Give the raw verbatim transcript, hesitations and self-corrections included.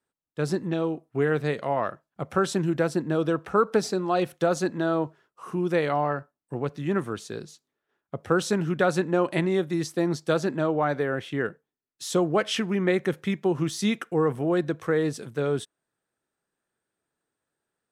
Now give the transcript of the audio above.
doesn't know where they are. A person who doesn't know their purpose in life doesn't know who they are or what the universe is. A person who doesn't know any of these things doesn't know why they are here. So what should we make of people who seek or avoid the praise of those